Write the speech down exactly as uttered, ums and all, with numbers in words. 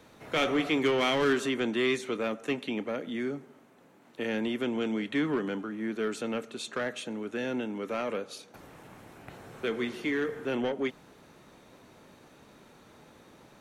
God, we can go hours, even days, without thinking about you. And even when we do remember you, there's enough distraction within and without us that we hear, then what we